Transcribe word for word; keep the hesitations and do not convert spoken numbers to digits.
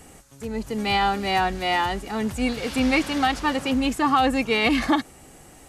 Sie möchte mehr und mehr und mehr. Und sie, sie möchte manchmal, dass ich nicht zu Hause gehe.